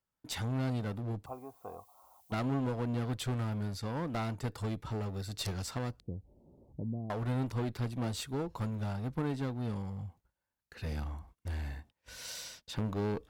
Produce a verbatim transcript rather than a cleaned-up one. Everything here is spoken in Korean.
장난이라도 못 팔겠어요. 나물 먹었냐고 전화하면서 나한테 더위 팔라고 해서 제가 사왔죠. 엄마, 올해는 더위 타지 마시고 건강하게 보내자고요. 그래요. 네. 참 그